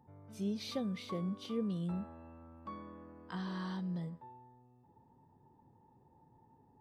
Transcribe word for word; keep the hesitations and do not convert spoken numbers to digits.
及圣神之名，阿们。